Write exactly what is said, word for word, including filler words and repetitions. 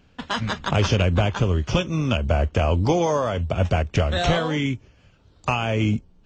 I said I backed Hillary Clinton, I backed Al Gore, I, I backed John Bill. Kerry. I